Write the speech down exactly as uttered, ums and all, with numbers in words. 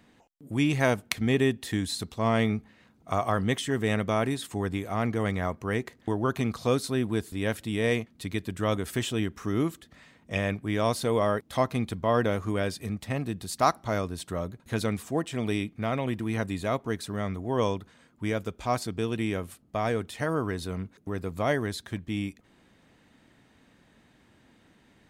We have committed to supplying uh, our mixture of antibodies for the ongoing outbreak. We're working closely with the F D A to get the drug officially approved. And we also are talking to BARDA, who has intended to stockpile this drug, because unfortunately, not only do we have these outbreaks around the world, we have the possibility of bioterrorism where the virus could be